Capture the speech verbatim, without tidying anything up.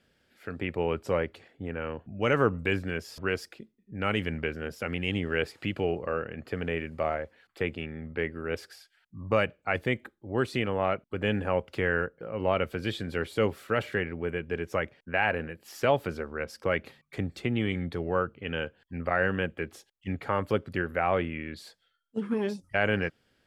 from people. It's like, you know, whatever business risk, not even business, I mean, any risk, people are intimidated by taking big risks. But I think we're seeing a lot within healthcare. A lot of physicians are so frustrated with it that it's like that in itself is a risk. Like continuing to work in an environment that's in conflict with your values, mm-hmm. that in it